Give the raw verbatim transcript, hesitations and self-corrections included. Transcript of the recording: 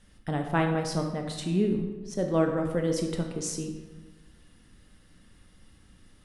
"And I find myself next to you," said Lord Rufford as he took his seat.